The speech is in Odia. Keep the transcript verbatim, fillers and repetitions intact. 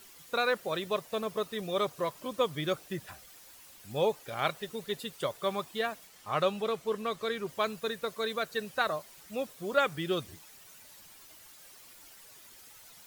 ଯାତ୍ରାରେ ପରିବର୍ତ୍ତନ ପ୍ରତି ମୋର ପ୍ରକୃତ ବିରକ୍ତି ଥାଏ। ମୋ କାର୍‌ଟିକୁ କିଛି ଚକମକିଆ ଆଡ଼ମ୍ବରପୂର୍ଣ୍ଣ କରି ରୂପାନ୍ତରିତ କରିବା ଚିନ୍ତାର ମୁଁ ପୂରା ବିରୋଧୀ।